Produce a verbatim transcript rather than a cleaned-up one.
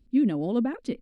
You know all about it.